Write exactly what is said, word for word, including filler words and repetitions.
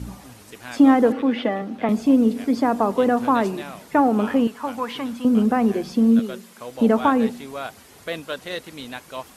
亲爱的父神，感谢你赐下宝贵的话语，让我们可以透过圣经明白你的心意。你的话语